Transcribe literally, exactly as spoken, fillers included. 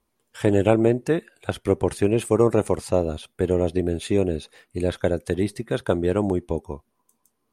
Generalmente, las proporciones fueron reforzadas, pero las dimensiones y las características cambiaron muy poco.